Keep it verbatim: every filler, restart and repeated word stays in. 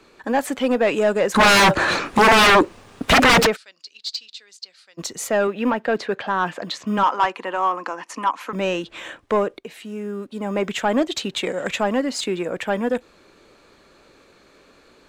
And that's the thing about yoga as well. You know, people are different. Each teacher is different. So you might go to a class and just not like it at all and go, that's not for me. But if you, you know, maybe try another teacher or try another studio or try another